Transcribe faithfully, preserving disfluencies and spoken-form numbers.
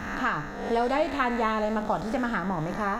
ค่ะแล้วได้ทานยาอะไรมาก่อนที่จะมาหาหมอไหมคะ